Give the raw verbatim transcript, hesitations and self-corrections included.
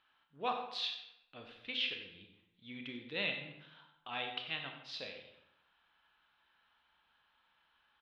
What officially you do then, I cannot say.